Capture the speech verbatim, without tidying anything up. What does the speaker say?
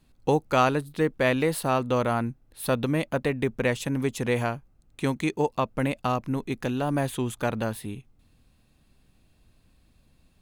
ਉਹ ਕਾਲਜ ਦੇ ਪਹਿਲੇ ਸਾਲ ਦੌਰਾਨ ਸਦਮੇ ਅਤੇ ਡਿਪਰੈਸ਼ਨ ਵਿੱਚ ਰਿਹਾ ਕਿਉਂਕਿ ਉਹ ਆਪਣੇ ਆਪ ਨੂੰ ਇਕੱਲਾ ਮਹਿਸੂਸ ਕਰਦਾ ਸੀ।